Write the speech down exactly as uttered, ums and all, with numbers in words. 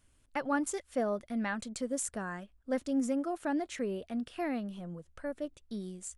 At once it filled and mounted to the sky, lifting Zingle from the tree and carrying him with perfect ease.